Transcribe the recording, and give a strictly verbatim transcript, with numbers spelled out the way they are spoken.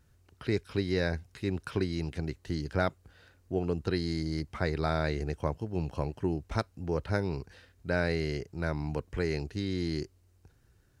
เคลียร์เคลียร์คลีนคลีนกันอีกทีครับวงดนตรีไผ่ลายในความควบคุมของครูพัฒน์บัวทั่งได้นำบทเพลงที่